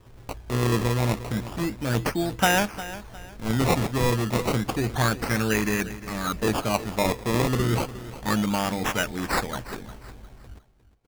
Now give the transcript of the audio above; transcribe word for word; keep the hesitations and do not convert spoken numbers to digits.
we're going to complete my toolpath, and this is going to get some toolpath generated uh, based off of our parameters on the models that we've selected.